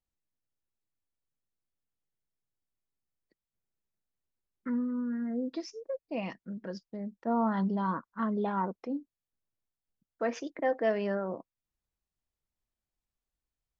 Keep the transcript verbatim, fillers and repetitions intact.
Mm, yo siento que respecto a la, al arte, pues sí creo que ha habido